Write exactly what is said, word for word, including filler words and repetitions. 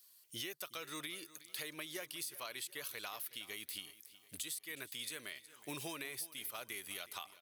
یہ تقرری تیمیہ کی سفارش کے خلاف کی گئی تھی، جس کے نتیجے میں انہوں نے استعفیٰ دے دیا تھا۔